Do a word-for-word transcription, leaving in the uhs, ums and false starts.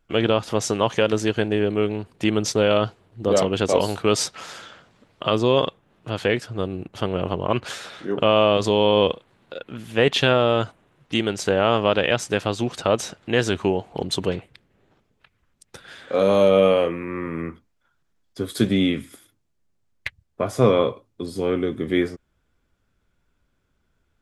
Mir gedacht, was sind noch geile Serien, die wir mögen? Demon Slayer, dazu habe Ja, ich jetzt auch ein passt. Quiz. Also, perfekt, dann fangen wir einfach mal an. Jo. Äh, so, welcher Demon Slayer war der erste, der versucht hat, Nezuko umzubringen? Ähm, dürfte die Wassersäule gewesen.